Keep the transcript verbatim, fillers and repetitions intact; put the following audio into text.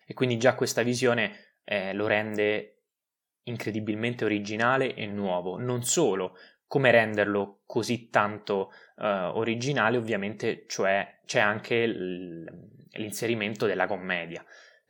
E quindi già questa visione eh, lo rende incredibilmente originale e nuovo. Non solo, come renderlo così tanto uh, originale, ovviamente, cioè c'è anche l- l'inserimento della commedia.